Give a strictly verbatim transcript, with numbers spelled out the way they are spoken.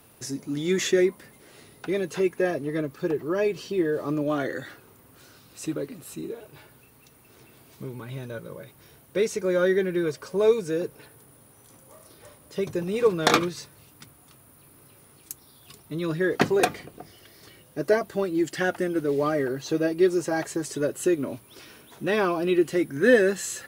This U shape. You're going to take that and you're going to put it right here on the wire. See if I can see that. Move my hand out of the way. Basically all you're going to do is close it, take the needle nose, and you'll hear it click. At that point you've tapped into the wire, so that gives us access to that signal. Now I need to take this